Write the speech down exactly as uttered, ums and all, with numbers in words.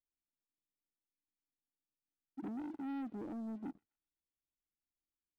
عادي عادي.